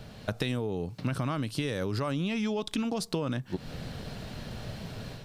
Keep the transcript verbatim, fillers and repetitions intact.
Tem o... Como é que é o nome aqui? É o joinha e o outro que não gostou, né?